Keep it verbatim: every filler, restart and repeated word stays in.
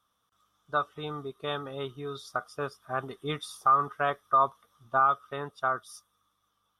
The film became a huge success and its soundtrack topped the French charts.